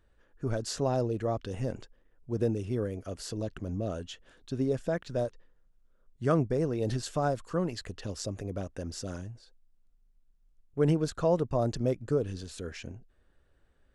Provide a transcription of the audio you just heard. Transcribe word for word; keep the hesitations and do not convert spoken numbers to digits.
who had slyly dropped a hint, within the hearing of Selectman Mudge, to the effect that young Bailey and his five cronies could tell something about them signs. When he was called upon to make good his assertion,